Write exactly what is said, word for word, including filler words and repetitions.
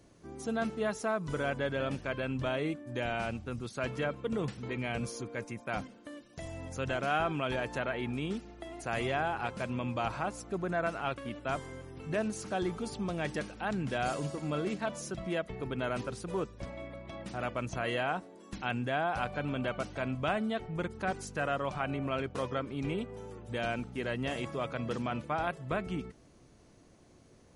senantiasa berada dalam keadaan baik dan tentu saja penuh dengan sukacita. Saudara, melalui acara ini, saya akan membahas kebenaran Alkitab dan sekaligus mengajak Anda untuk melihat setiap kebenaran tersebut. Harapan saya, Anda akan mendapatkan banyak berkat secara rohani melalui program ini, dan kiranya itu akan bermanfaat bagi